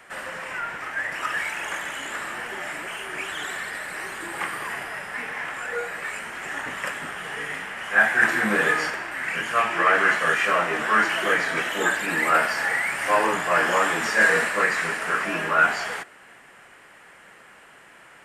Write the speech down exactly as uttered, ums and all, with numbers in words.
After two minutes, the top drivers are Sean in first place with fourteen laps, followed by Juan in second place with thirteen laps.